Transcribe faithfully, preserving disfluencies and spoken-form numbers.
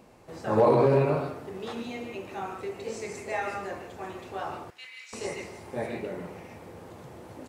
So what was it? The median income fifty-six thousand at the twenty twelve. fifty-six. Thank you very much.